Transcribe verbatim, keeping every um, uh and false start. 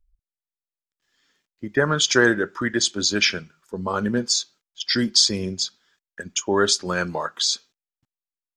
He demonstrated a predisposition for monuments, street scenes and tourist landmarks.